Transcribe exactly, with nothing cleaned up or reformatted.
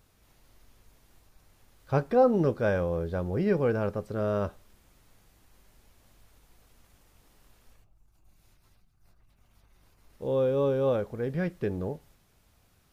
かかんのかよ。じゃあもういいよ、これで腹立つな。おいおいおい、これエビ入ってんの？